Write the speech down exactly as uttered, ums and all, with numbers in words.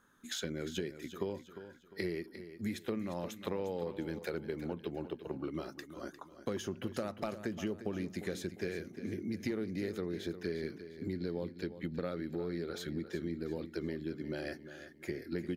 mix energetico e visto il nostro diventerebbe molto molto problematico, ecco. Poi su tutta la parte geopolitica siete, mi, mi tiro indietro perché siete mille volte più bravi voi e la seguite mille volte meglio di me, che leggo